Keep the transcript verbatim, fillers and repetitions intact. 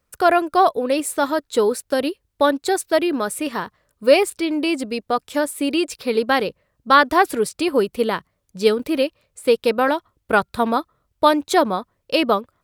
ଗାଭାସ୍କରଙ୍କ ଉଣେଇଶଶହ ଚଉସ୍ତରି ପଞ୍ଚସ୍ତରି ମସିହା ୱେଷ୍ଟଇଣ୍ଡିଜ୍ ବିପକ୍ଷ ସିରିଜ୍ ଖେଳିବାରେ ବାଧା ସୃଷ୍ଟି ହୋଇଥିଲା, ଯେଉଁଥିରେ ସେ କେବଳ ପ୍ରଥମ, ପଞ୍ଚମ ଏବଂ